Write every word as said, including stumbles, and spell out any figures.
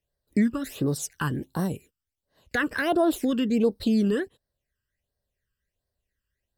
Überschuss an Ei. Dank Adolf wurde die Lupine